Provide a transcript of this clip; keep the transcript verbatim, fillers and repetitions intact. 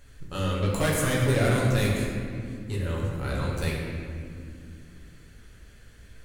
Um, but quite frankly, I don't think, you know, I don't think